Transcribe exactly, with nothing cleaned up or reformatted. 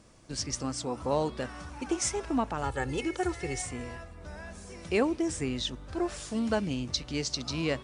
dos que estão à sua volta e tem sempre uma palavra amiga para oferecer. Eu desejo profundamente que este dia